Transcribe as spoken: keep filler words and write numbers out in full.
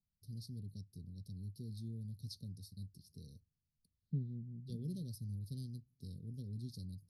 楽しめるかっていうのが多分余計重要な価値観としてなってきて、うんうんうん、じゃあ俺らがその大人になって俺らがおじいちゃんになって